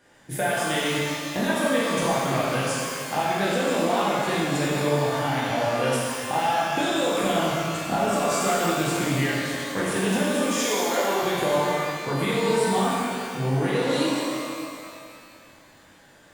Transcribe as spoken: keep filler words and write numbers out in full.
fascinating, and that's what makes me talk about this, uh, because there's a lot of things that go behind all of this. Uh, Bill will come. Uh, this all started with this thing here, where it said, Nintendo Switch Show, whatever we call it, revealed this month. Really?